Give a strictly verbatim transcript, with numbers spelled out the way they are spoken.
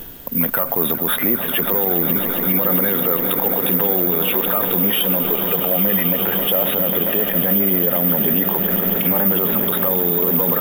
nekako zaposliti, čeprav moram reči, da tako kot je bilo že v startu mišljeno, da bomo imeli nekaj časa na pretek, da ni ravno veliko. Moram reči, da sem postal dobra